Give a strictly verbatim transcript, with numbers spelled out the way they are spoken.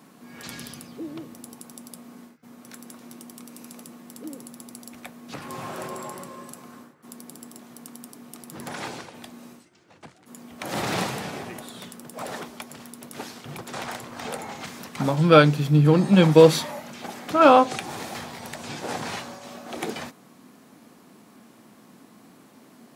Machen wir eigentlich nicht unten den Boss? Naja.